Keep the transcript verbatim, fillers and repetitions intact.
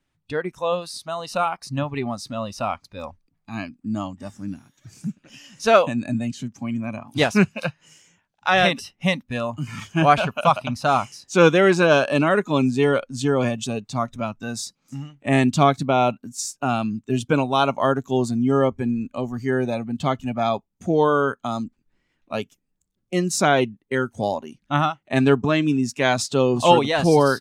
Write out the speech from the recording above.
Dirty clothes, smelly socks. Nobody wants smelly socks, Bill. Uh, no, definitely not. So, and, and thanks for pointing that out. Yes. I, hint, hint, Bill. Wash your fucking socks. So there was a an article in Zero Zero Hedge that talked about this, mm-hmm. and talked about it's. Um, there's been a lot of articles in Europe and over here that have been talking about poor, um, like inside air quality, uh-huh. and they're blaming these gas stoves. Oh for yes, poor